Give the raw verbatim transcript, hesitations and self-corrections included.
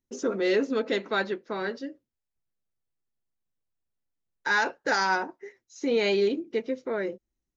Isso mesmo, quem pode, pode. Ah, tá. Sim, aí, o que que foi?